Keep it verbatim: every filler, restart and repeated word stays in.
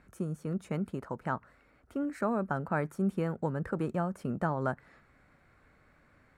进行全体投票。听首尔板块，今天我们特别邀请到了